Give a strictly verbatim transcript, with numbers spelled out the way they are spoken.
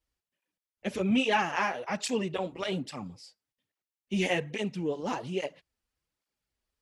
And for me, I, I, I truly don't blame Thomas. He had been through a lot. He had